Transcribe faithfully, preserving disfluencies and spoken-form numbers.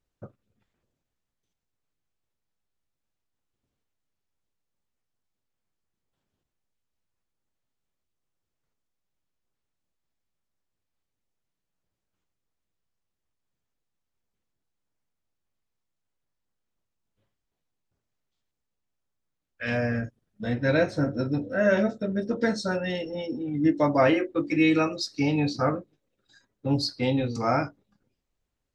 É, bem interessante. Eu, tô- é, eu também estou pensando em, em, em vir para Bahia, porque eu queria ir lá nos cânions, sabe? Tem uns cânions lá.